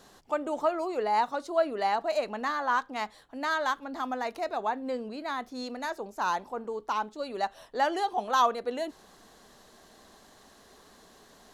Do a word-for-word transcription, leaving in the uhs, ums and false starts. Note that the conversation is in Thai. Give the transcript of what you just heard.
คนดูเขารู้อยู่แล้วเขาช่วยอยู่แล้วพระเอกมันน่ารักไงมันน่ารักมันทำอะไรแค่แบบว่าหนึ่งวินาทีมันน่าสงสารคนดูตามช่วยอยู่แล้วแล้วเรื่องของเราเนี่ยเป็นเรื่อง